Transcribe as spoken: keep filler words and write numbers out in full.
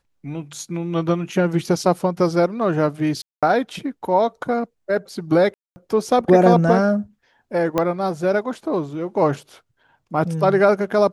Não, não, ainda não tinha visto essa Fanta Zero, não. Já vi Sprite, Coca, Pepsi Black. Tu sabe que aquela. Pan- Guaraná. É, Guaraná Zero é gostoso, eu gosto. Mas tu tá Hum. ligado que aquela